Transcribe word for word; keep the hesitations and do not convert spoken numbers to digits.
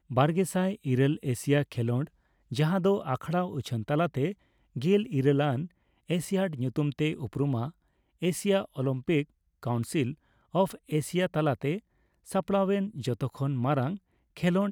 ᱵᱟᱨᱜᱮᱥᱟᱭ ᱤᱨᱟᱹᱞ ᱮᱥᱤᱭᱟ ᱠᱷᱮᱞᱚᱸᱰ, ᱡᱟᱦᱟᱸ ᱫᱚ ᱟᱠᱷᱲᱟ ᱩᱪᱷᱟᱹᱱ ᱛᱟᱞᱟᱛᱮ ᱜᱮᱞ ᱤᱨᱟᱹᱞ ᱟᱱ ᱮᱥᱤᱭᱟᱰ ᱧᱩᱛᱩᱢ ᱛᱮ ᱩᱯᱨᱩᱢᱟ, Asia Olympic council of Asia ᱛᱟᱞᱟᱛᱮ ᱥᱟᱯᱲᱟᱣᱮᱱ ᱡᱚᱛᱚᱠᱷᱚᱱ ᱢᱟᱨᱟᱝ ᱠᱷᱮᱞᱚᱸᱰ